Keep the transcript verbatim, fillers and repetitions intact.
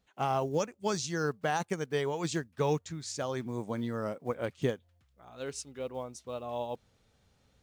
Uh, what was your, back in the day, what was your go-to selling move when you were a, a kid? Uh, there's some good ones, but I'll